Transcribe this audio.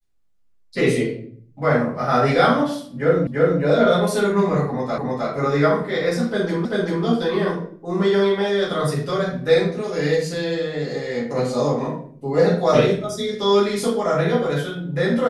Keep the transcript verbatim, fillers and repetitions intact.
Sí, sí. Bueno, ajá, digamos, yo, yo, yo de verdad no sé los números como tal, como tal, pero digamos que esos Pentium, Pentium dos tenían un millón y medio de transistores dentro de ese eh, procesador, ¿no? Tú ves el cuadrito Sí. así, todo liso por arriba, pero eso es dentro